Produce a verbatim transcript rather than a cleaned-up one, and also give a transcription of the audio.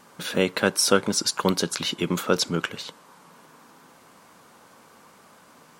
Ein Fähigkeitszeugnis ist grundsätzlich ebenfalls möglich.